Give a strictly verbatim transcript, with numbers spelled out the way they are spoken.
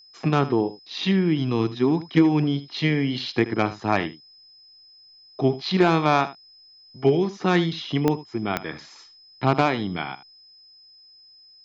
など周囲の状況に注意してください。こちらは防災下妻です。ただいま。